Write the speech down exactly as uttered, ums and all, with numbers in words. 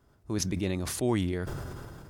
who is beginning a four-year